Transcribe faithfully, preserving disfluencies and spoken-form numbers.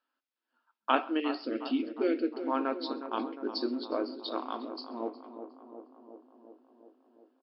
Administrativ gehört der Treuhand zum Amt bzw. zur Amtshauptmann.